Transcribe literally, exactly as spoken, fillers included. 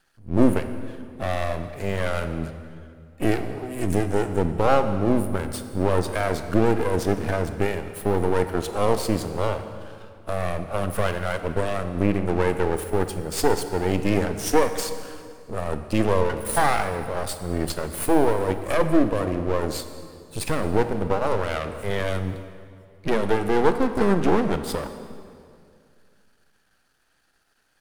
moving. Um, and it, the, the, the ball movement was as good as it has been for the Lakers all season long. Um, on Friday night, LeBron leading the way there with fourteen assists, but A D had six, uh, D'Lo had five, Austin Reeves had four. Like, everybody was just kind of whipping the ball around, and you know, they, they look like they're enjoying themselves.